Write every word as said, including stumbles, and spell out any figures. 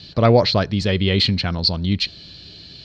But I watch like these aviation channels on YouTube.